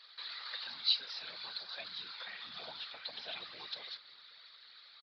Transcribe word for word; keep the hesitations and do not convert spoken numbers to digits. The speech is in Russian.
Когда учился, работал, ходил, как бы, потом заработал.